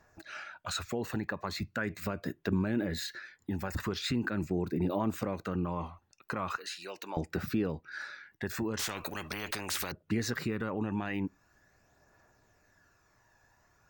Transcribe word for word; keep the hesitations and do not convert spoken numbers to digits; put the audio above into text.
as gevolg van die kapasiteit wat te min is en wat voorsien kan word en die aanvraag daarna krag is heeltemal te veel. Dit veroorsaak onderbrekings wat besighede ondermyn,